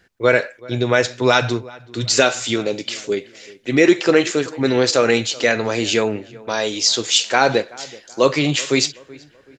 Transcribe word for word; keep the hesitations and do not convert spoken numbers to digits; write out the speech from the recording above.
Agora, indo mais pro lado do desafio, né, do que foi. Primeiro que quando a gente foi comer num restaurante que era numa região mais sofisticada, logo que a gente foi